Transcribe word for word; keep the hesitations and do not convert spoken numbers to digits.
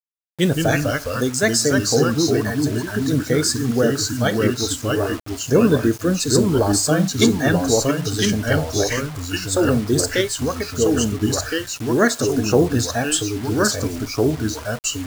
In effect, the exact same code will be enacted in case if where five equals to right. The only difference is in plus sign in and rocket position calculation. So in this case, rocket goes to right. The rest of the code is absolutely the same.